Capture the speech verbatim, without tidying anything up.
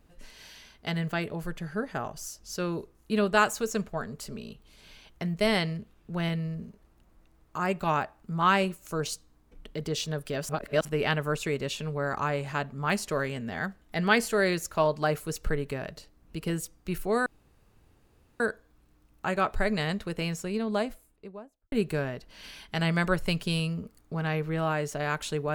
and invite over to her house. So, you know, that's what's important to me. And then when I got my first edition of gifts, the anniversary edition, where I had my story in there, and my story is called Life Was Pretty Good, because before I got pregnant with Ainsley, you know, life, it was pretty good. And I remember thinking when I realized I actually was